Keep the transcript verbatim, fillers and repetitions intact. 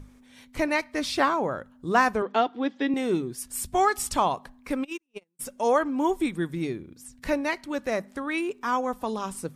Connect the Shower, lather up with the news, sports talk, comedians, or movie reviews. Connect with that three-hour philosophy